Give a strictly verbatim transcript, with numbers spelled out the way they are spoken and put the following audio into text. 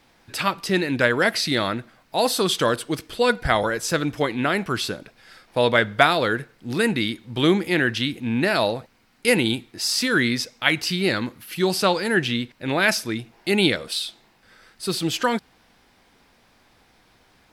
The top ten in Direxion also starts with Plug Power at seven point nine percent, followed by Ballard, Linde, Bloom Energy, Nel, Eni, Ceres, I T M, Fuel Cell Energy, and lastly, Ineos. So some strong